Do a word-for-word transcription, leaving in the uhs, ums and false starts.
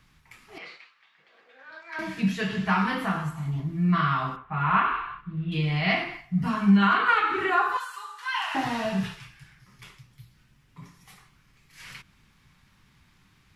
I przeczytamy całe zdanie. Małpa je banana. Brawo, super!